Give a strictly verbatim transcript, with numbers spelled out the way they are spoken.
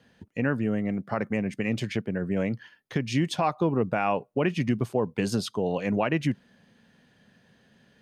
interviewing and product management, internship interviewing. Could you talk a little bit about what did you do before Business School and why did you